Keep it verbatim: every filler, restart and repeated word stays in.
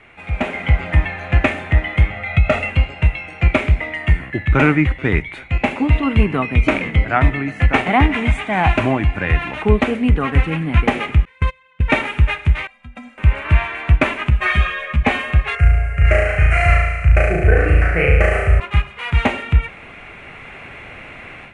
U prvih pet. Kulturni događaj. Rang lista. Rang lista. Moj predlog. Kulturni događaj nedelje. U prvih pet.